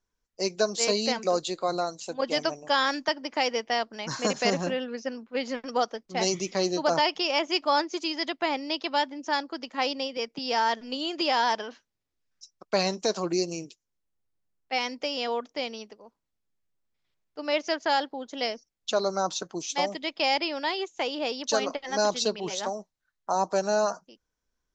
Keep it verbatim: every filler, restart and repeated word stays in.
एकदम सही देखते हैं हम तो। लॉजिक वाला आंसर मुझे दिया तो मैंने। कान तक दिखाई देता है अपने, मेरी पेरिफेरल विजन विजन बहुत अच्छा है। नहीं दिखाई तू देता। बता कि ऐसी कौन सी चीज है जो पहनने के बाद इंसान को दिखाई नहीं देती यार? नींद यार। पहनते थोड़ी है नींद। पहनते ही है, ओढ़ते हैं नींद को। तू मेरे से सवाल पूछ ले। चलो मैं आपसे पूछता मैं हूँ। तुझे कह रही हूँ ना, ये सही है, ये चलो पॉइंट है ना, मैं तुझे आपसे नहीं पूछता मिलेगा। हूँ। आप है ना, ठीक।